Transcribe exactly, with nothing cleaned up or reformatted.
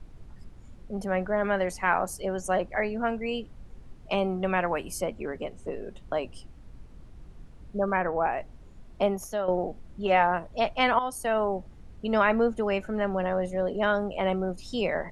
into my grandmother's house, it was like, are you hungry? And no matter what you said, you were getting food, like, no matter what. And so, yeah, a and also, you know, I moved away from them when I was really young, and I moved here.